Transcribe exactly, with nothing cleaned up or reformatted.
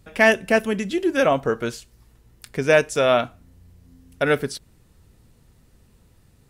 Kathleen, did you do that on purpose? Because that's, uh, I don't know if it's...